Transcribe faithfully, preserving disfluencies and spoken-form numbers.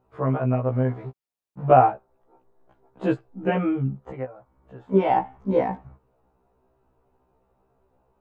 from another movie. But just them together. Just yeah, yeah.